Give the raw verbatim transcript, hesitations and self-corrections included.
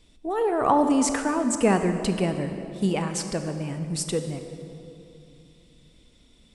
"Why are all these crowds gathered together?" he asked of a man who stood next.